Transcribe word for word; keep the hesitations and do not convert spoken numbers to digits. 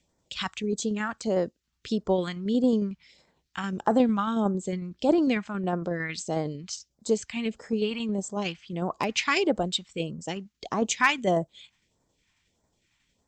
kept reaching out to people and meeting um, other moms and getting their phone numbers and just kind of creating this life. You know, I tried a bunch of things. I, I tried the